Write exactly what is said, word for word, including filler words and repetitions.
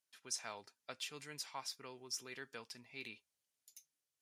was held, a children's hospital was later built in Haiti.